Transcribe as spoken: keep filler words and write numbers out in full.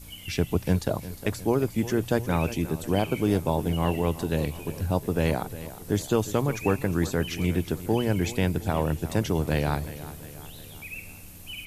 With Intel. Explore the future of technology that's rapidly evolving our world today with the help of A I. There's still so much work and research needed to fully understand the power and potential of A I.